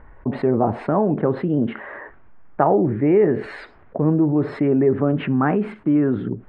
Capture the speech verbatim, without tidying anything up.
observação, que é o seguinte: talvez quando você levante mais peso